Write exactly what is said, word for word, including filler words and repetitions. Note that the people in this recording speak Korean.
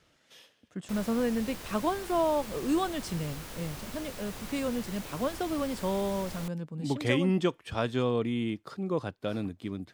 불출마 선언했는데 박원석 의원을 지낸 예, 현, 국회의원을 지낸 박원석 의원이 저 장면을 보는 뭐 심정은 개인적 좌절이 큰 것 같다는 느낌은